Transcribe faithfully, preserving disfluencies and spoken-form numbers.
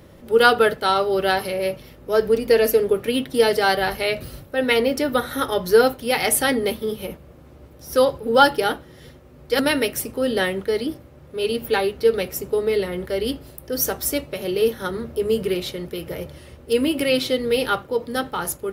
बुरा बर्ताव हो रहा है, बहुत बुरी तरह से उनको ट्रीट किया जा रहा है। पर मैंने जब वहाँ ऑब्जर्व किया ऐसा नहीं है। सो so, हुआ क्या, जब मैं मेक्सिको लैंड करी, मेरी फ़्लाइट जब मेक्सिको में लैंड करी तो सबसे पहले हम इमिग्रेशन पे गए। इमिग्रेशन में आपको अपना पासपोर्ट